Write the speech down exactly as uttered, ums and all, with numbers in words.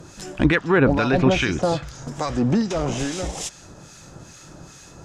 and get rid of the little shoots. Par des billes d'argile.